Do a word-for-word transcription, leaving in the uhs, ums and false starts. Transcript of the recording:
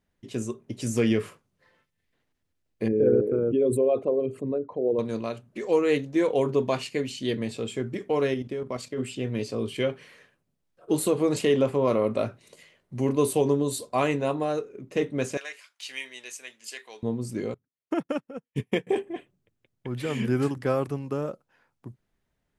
İki, z- iki zayıf. Ee, Evet, evet. Dinozorlar tarafından kovalanıyorlar. Bir oraya gidiyor, orada başka bir şey yemeye çalışıyor. Bir oraya gidiyor, başka bir şey yemeye çalışıyor. Usopp'un şey lafı var orada. Burada sonumuz aynı ama tek mesele kimin midesine gidecek olmamız diyor. Hocam Little Garden'da bu